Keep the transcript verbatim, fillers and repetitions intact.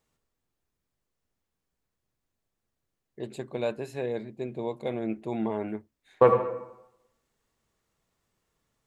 El chocolate se derrite en tu boca, no en tu mano. Por-